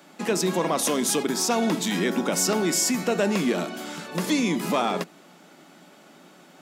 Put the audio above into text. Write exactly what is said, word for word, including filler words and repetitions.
As informações sobre saúde, educação e cidadania. Viva!